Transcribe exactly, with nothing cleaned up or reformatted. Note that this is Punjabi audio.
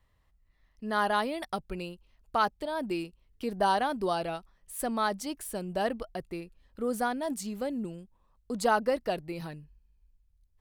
ਨਾਰਾਇਣ ਆਪਣੇ ਪਾਤਰਾਂ ਦੇ ਕਿਰਦਾਰਾਂ ਦੁਆਰਾ ਸਮਾਜਿਕ ਸੰਦਰਭ ਅਤੇ ਰੋਜ਼ਾਨਾ ਜੀਵਨ ਨੂੰ ਉਜਾਗਰ ਕਰਦੇ ਹਨ।